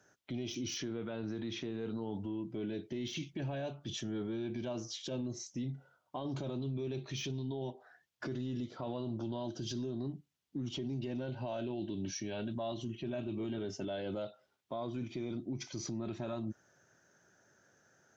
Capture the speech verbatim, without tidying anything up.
güneş ışığı ve benzeri şeylerin olduğu böyle değişik bir hayat biçimi. Böyle biraz nasıl diyeyim, Ankara'nın böyle kışının o grilik, havanın bunaltıcılığının ülkenin genel hali olduğunu düşün. Yani bazı ülkelerde böyle mesela, ya da bazı ülkelerin uç kısımları falan